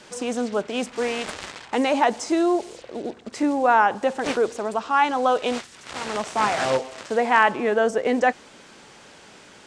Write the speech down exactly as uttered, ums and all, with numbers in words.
seasons with these breeds, and they had two two uh, different groups. There was a high and a low index terminal sire. Oh. So they had, you know, those index